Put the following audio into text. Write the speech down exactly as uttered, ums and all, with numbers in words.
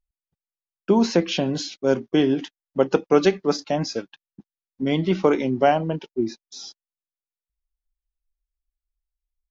Two sections were built but the project was cancelled, mainly for environmental reasons.